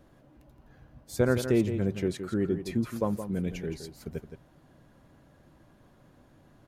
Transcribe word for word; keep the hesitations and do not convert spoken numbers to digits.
Center Stage Miniatures created two Flumph miniatures for the